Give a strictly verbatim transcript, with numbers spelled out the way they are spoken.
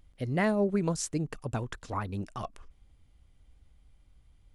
And now we must think about climbing up.